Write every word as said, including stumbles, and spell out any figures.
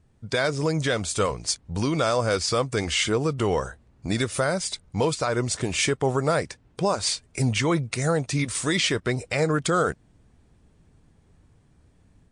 Dazzling gemstones. Blue Nile has something she'll adore. Need it fast? Most items can ship overnight. Plus, enjoy guaranteed free shipping and return.